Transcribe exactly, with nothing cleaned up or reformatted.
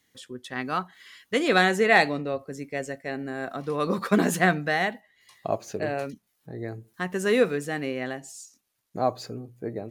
De nyilván azért elgondolkozik ezeken a dolgokon az ember. Abszolút, uh, igen. Hát ez a jövő zenéje lesz. Abszolút, igen.